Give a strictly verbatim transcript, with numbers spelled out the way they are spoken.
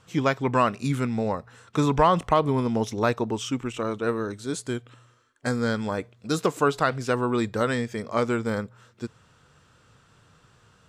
you like LeBron even more. Because LeBron's probably one of the most likable superstars that ever existed. And then, like, this is the first time he's ever really done anything other than the